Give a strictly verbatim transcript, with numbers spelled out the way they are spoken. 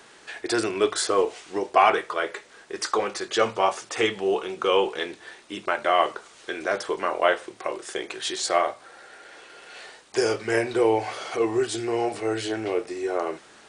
It doesn't look so robotic, like it's going to jump off the table and go and eat my dog. And that's what my wife would probably think if she saw the Mando original version or the um,